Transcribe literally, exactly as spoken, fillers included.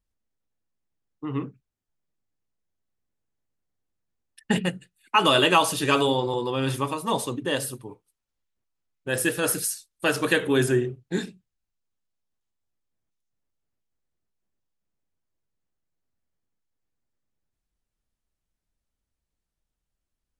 Uhum. Ah, não, é legal você chegar no, no, no meu e falar assim, não, sou ambidestro, pô. Daí você faz, você faz qualquer coisa aí.